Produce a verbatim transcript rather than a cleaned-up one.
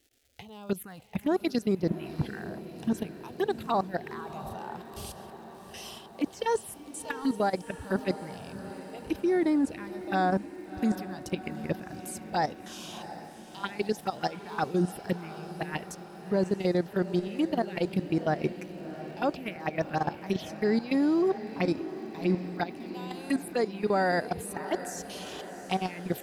And I was like, I feel like I just need to name her. I was like, I'm going to call her Agatha. It just sounds like the perfect name. And if your name is Agatha, please do not take any offense. But I just felt like that was a name that resonated for me, that I could be like, okay, Agatha, I hear you. I I recognize that you are upset and you're